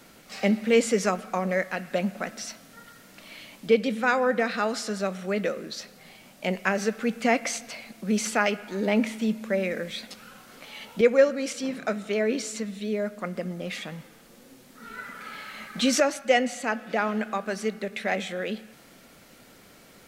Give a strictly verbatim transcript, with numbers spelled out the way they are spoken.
and places of honor at banquets. They devour the houses of widows, and as a pretext, recite lengthy prayers. They will receive a very severe condemnation. Jesus then sat down opposite the treasury